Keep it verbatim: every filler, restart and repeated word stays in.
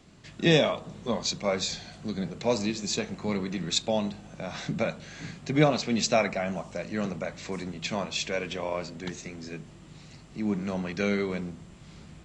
Yeah, well, I suppose looking at the positives, the second quarter we did respond. Uh, but to be honest, when you start a game like that, you're on the back foot and you're trying to strategise and do things that you wouldn't normally do. And